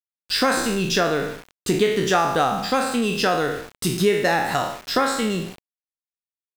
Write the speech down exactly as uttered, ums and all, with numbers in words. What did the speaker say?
trusting each other to get the job done, trusting each other to give that help, trusting